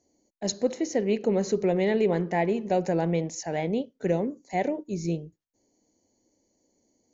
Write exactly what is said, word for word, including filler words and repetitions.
Es pot fer servir com a suplement alimentari dels elements seleni, crom, ferro i zinc.